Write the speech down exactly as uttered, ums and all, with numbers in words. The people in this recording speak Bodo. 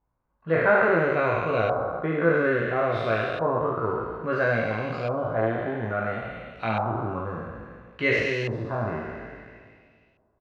लेखा गोरों गाहकफोरा बे गोरलै आर'जलाइ फर्मफोरखौ मोजाङै आबुं खालामनो हायैखौ नुनानै आं दुखु मोनो। गेस एजेन्सि थान्दै।